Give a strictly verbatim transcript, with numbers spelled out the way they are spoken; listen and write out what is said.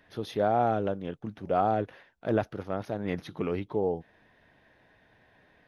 social, a nivel cultural, a las personas a nivel psicológico